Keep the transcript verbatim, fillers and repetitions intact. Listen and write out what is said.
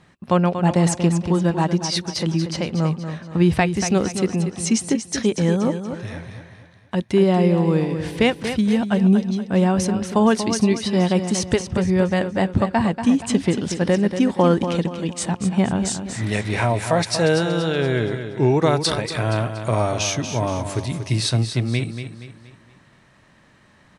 hvornår var deres gennembrud, hvad var det, de skulle tage livtag med. Og vi er faktisk nået til den sidste triade. Og det er jo fem, fire og ni, og jeg er jo sådan forholdsvis ny, så jeg er rigtig spændt på at høre, hvad, hvad pokker har de til fælles? Hvordan er de røget i kategori sammen her også? Ja, vi har jo først taget øh, otte, tre og syv, fordi de er sådan det mest